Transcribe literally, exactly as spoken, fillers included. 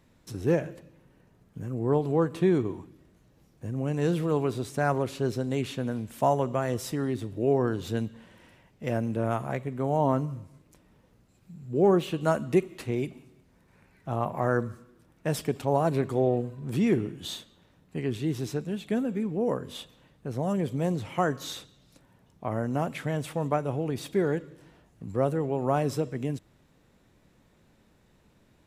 This is it. And then World War Two. Then when Israel was established as a nation and followed by a series of wars, and and uh, I could go on. Wars should not dictate uh, our eschatological views, because Jesus said there's going to be wars. As long as men's hearts are not transformed by the Holy Spirit, a brother will rise up against